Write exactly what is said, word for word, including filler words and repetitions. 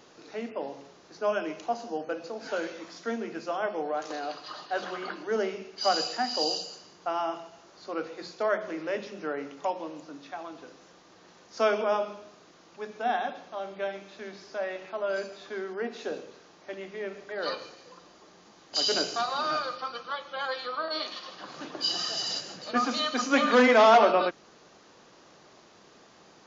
people is not only possible, but it's also extremely desirable right now as we really try to tackle uh, sort of historically legendary problems and challenges. So um, with that, I'm going to say hello to Richard. Can you hear, hear us? My goodness. Hello from the Great Barrier Reef. this is, this is the Green Island on the